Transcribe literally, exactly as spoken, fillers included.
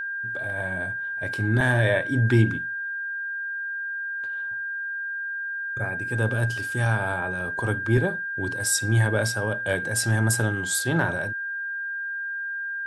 تبقى اكنها ايد بيبي. بعد كده بقى تلفيها على كرة كبيرة وتقسميها بقى، سواء تقسميها مثلا نصين على قد